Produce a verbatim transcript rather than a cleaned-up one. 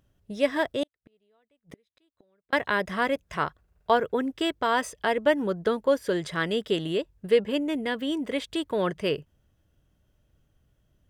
यह एक पीरियॉडिक दृष्टिकोण पर आधारित था और उनके पास अर्बन मुद्दों को सुलझाने के लिए विभिन्न नवीन दृष्टिकोण थे।